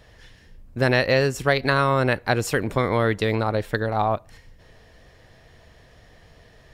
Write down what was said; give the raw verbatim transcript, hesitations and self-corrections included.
than it is right now. And at, at a certain point when we were doing that, I figured out